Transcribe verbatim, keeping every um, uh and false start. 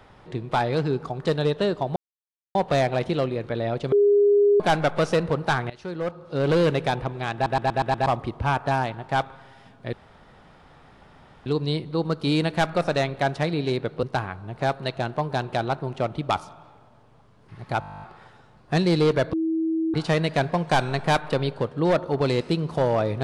ถึงไปก็คือของเจเนเรเตอร์ของหม้อแปลงอะไรที่เราเรียนไปแล้วใช่ไหมการแบบเปอร์เซ็นต์ผลต่างเนี่ยช่วยลดเออร์เลอร์ในการทำงานได้ความผิดพลาดได้นะครับรูปนี้รูปเมื่อกี้นะครับก็แสดงการใช้รีเลย์แบบต่างๆนะครับในการป้องกันการลัดวงจรที่บัสนะครับนั้นรีเลย์แบบที่ใช้ในการป้องกันนะครับจะมีขดลวด operating coil